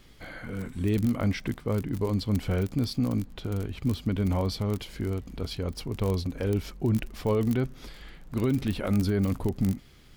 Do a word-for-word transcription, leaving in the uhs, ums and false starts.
leben ein Stück weit über unseren Verhältnissen und äh, ich muss mir den Haushalt für das Jahr zweitausendelf und folgende gründlich ansehen und gucken,